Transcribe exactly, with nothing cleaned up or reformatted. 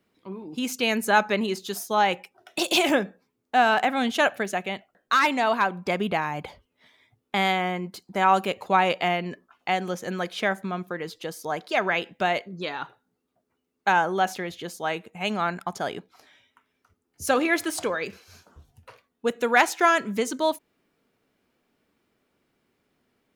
Ooh. He stands up and he's just like, uh, everyone shut up for a second. I know how Debbie died. And they all get quiet and endless. And like Sheriff Mumford is just like, yeah, right. But yeah, uh, Lester is just like, hang on, I'll tell you. So here's the story. With the restaurant visible